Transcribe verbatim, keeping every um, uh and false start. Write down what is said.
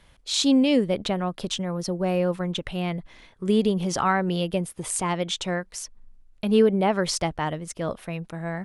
She knew that General Kitchener was away over in Japan, leading his army against the savage Turks, and he would never step out of his gilt frame for her.